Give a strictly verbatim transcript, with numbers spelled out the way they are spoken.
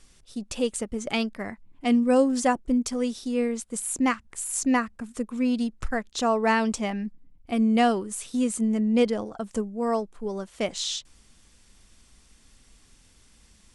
He takes up his anchor and rows up until he hears the smack, smack of the greedy perch all round him, and knows he is in the middle of the whirlpool of fish.